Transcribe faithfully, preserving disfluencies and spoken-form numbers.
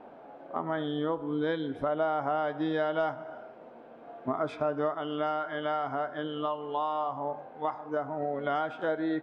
ومن يضلل فلا هادي له، وأشهد أن لا إله إلا الله وحده لا شريك